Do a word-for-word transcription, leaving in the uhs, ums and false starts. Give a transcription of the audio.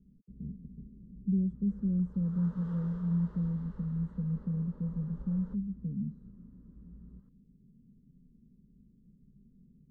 Duas pessoas sobem através de uma tela de transmissão metálica usando shorts e tênis.